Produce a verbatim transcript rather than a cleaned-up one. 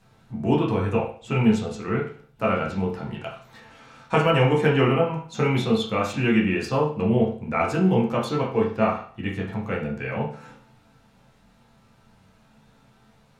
모두 더해도 손흥민 선수를 따라가지 못합니다. 하지만 영국 현지 언론은 손흥민 선수가 실력에 비해서 너무 낮은 몸값을 받고 있다 이렇게 평가했는데요.